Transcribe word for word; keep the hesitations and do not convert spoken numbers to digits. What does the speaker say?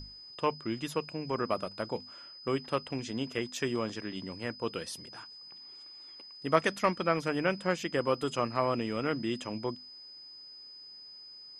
더 불기소 통보를 받았다고 로이터 통신이 게이츠 의원실을 인용해 보도했습니다. 이 밖에 트럼프 당선인은 털시 게버드 전 하원 의원을 미 정보